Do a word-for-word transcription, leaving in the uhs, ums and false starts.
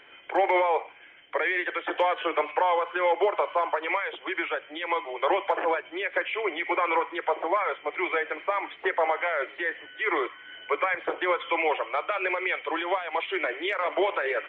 Пробовал проверить эту ситуацию там справа от левого борта, сам понимаешь, выбежать не могу. Народ посылать не хочу, никуда народ не посылаю, смотрю за этим сам, все помогают, все ассистируют, пытаемся сделать, что можем. На данный момент рулевая машина не работает.